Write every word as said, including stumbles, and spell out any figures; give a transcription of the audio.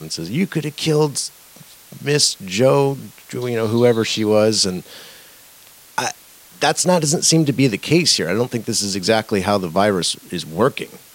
and says, "You could have killed Miss Joe, you know, whoever she was," and I, that's not doesn't seem to be the case here. I don't think this is exactly how the virus is working.